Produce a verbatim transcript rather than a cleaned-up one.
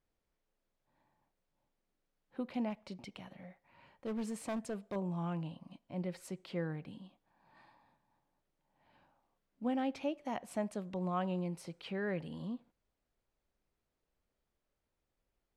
who connected together. There was a sense of belonging and of security. When I take that sense of belonging and security